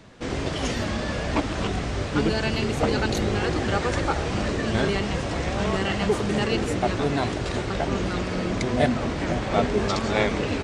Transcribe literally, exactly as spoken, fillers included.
Anggaran yang disediakan sebenarnya itu berapa sih Pak untuk penggaliannya? Anggaran yang sebenarnya disediakan empat puluh enam M. empat puluh enam M.